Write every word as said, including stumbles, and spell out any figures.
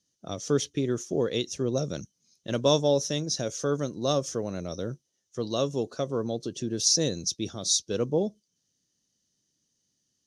Uh, First Peter four, eight through eleven. And above all things, have fervent love for one another, for love will cover a multitude of sins. Be hospitable,